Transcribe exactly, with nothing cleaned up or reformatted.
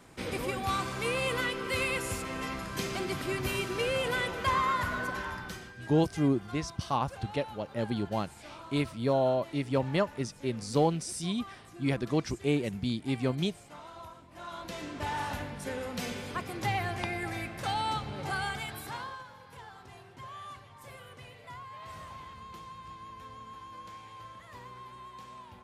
If you want me like this, and if you need me like that. Go through this path to get whatever you want. If your if your milk is in zone C, you have to go through A and B. If your meat